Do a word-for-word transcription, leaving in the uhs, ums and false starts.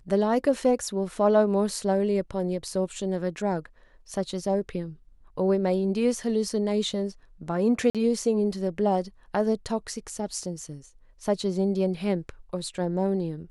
The like effects will follow more slowly upon the absorption of a drug, such as opium, or we may induce hallucinations by introducing into the blood other toxic substances, such as Indian hemp or stramonium.